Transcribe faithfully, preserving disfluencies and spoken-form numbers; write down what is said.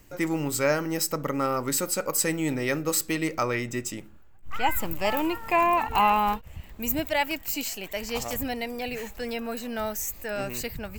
Muzea města Brna vysoce oceňují nejen dospělí, ale i děti. Já jsem Veronika a my jsme právě přišli, takže ještě Aha. jsme neměli úplně možnost mm-hmm. všechno